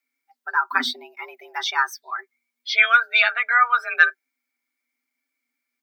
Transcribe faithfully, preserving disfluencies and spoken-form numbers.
without questioning anything that she asked for. She was, the other girl was in the